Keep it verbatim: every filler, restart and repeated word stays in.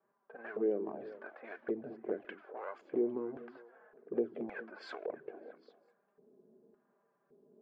Then I realized that he had been distracted for a few moments looking at the sword.